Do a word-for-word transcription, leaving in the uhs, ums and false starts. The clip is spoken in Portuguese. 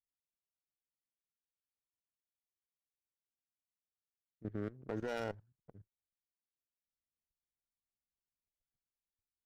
Uhum, mas é.